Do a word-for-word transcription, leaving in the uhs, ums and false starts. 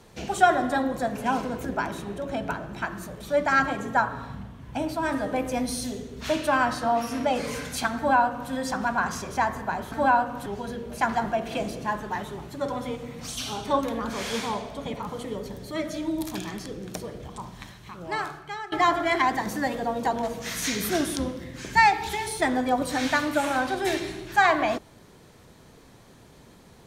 不需要人证物证，只要有这个自白书就可以把人判罪。所以大家可以知道，哎，受害者被监视、被抓的时候是被强迫要就是想办法写下自白书，或要或是像这样被骗写下自白书，这个东西呃特务员拿走之后就可以跑过去流程，所以几乎很难是无罪的哈。好，那刚刚提到这边还有展示了一个东西叫做起诉书，在军审的流程当中呢，就是在每